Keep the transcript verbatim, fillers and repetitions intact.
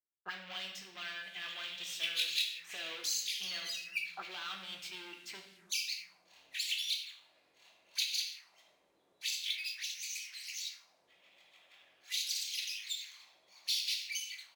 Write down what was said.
I'm wanting to learn and I'm wanting to serve. So, you know, allow me to to